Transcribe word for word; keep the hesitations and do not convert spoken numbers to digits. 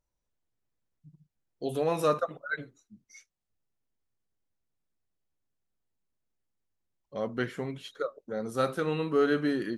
O zaman zaten bayağı- abi beş on kişi kaldı. Yani zaten onun böyle bir